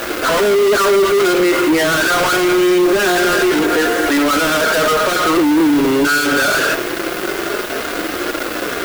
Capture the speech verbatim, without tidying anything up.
أو يوفوا المكيال والميزان بالقسط ولا تبخسوا الناس